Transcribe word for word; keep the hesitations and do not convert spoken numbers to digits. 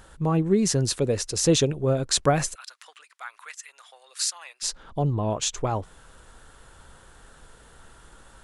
My reasons for this decision were expressed at a public banquet in the Hall of Science on March twelfth.